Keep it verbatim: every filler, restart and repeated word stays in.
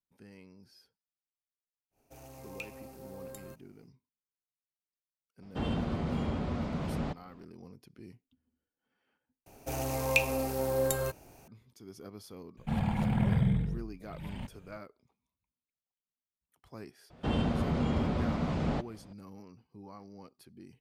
things the way people wanted me to do them. And then the person I really wanted to be. To this episode really got me to that place. So I've always known who I want to be.